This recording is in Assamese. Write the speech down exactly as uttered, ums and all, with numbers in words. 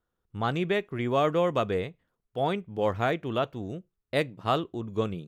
মানিবেক ৰিৱাৰ্ডৰ বাবে পইণ্ট বঢ়াই তোলাটোও এক ভাল উদ্গনি